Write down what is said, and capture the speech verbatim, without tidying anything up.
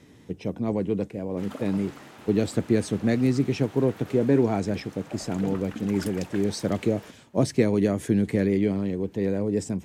hogy csak na, vagy oda kell valamit tenni, hogy azt a piacot megnézik, és akkor ott, aki a beruházásokat kiszámolgatja, nézegeti, összerakja, az kell, hogy a főnök elé egy olyan anyagot tegye le, hogy ezt nem